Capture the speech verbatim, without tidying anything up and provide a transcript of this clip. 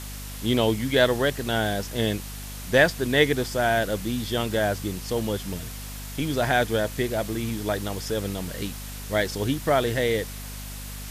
You know, you got to recognize, and that's the negative side of these young guys getting so much money. He was a high draft pick. I believe he was like number seven, number eight, right? So he probably had